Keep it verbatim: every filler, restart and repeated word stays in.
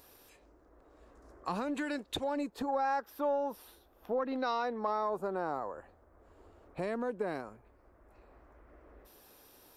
one hundred twenty-two axles, forty-nine miles an hour. Hammered down.